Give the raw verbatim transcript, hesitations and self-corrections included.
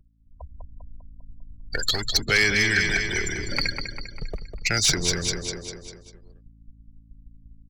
Click the bad internet. Trying to see what I'm